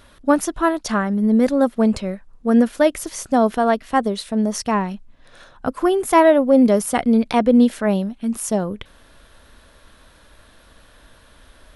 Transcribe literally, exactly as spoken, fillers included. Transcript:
Once upon a time, in the middle of winter, when the flakes of snow fell like feathers from the sky, a queen sat at a window set in an ebony frame and sewed.